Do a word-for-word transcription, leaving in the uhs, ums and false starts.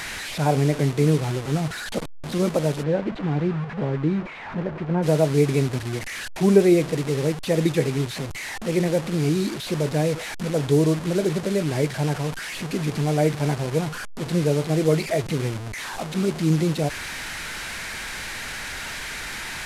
चार महीने कंटिन्यू खा लो ना, तो तुम्हें पता चलेगा कि तुम्हारी बॉडी मतलब कितना ज़्यादा वेट गेन कर रही है, फूल रही है एक तरीके से, भाई चर्बी चढ़ेगी उससे। लेकिन अगर तुम यही उसके बजाय मतलब दो रोज मतलब इससे पहले लाइट खाना खाओ, क्योंकि जितना लाइट खाना खाओगे ना उतनी ज़्यादा तुम्हारी बॉडी एक्टिव रहेगी। अब तुम्हें तीन तीन चार